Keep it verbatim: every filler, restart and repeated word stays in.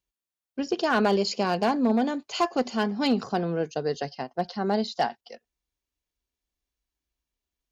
روزی که عملش کردن مامانم تک و تنها این خانم رو جابجا کرد و کمرش درد گرفت.